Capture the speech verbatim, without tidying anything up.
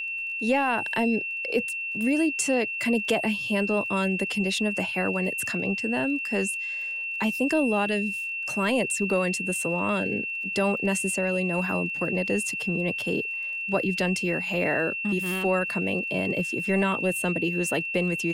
Yeah, I'm. It's really to kind of get a handle on the condition of the hair when it's coming to them, because I think a lot of clients who go into the salon don't necessarily know how important it is to communicate what you've done to your hair mm-hmm. before coming in. If if you're not with somebody who's like been with you